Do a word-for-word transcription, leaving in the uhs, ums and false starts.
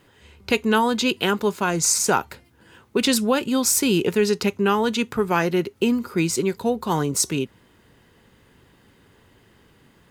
Technology amplifies suck, which is what you'll see if there's a technology-provided increase in your cold calling speed.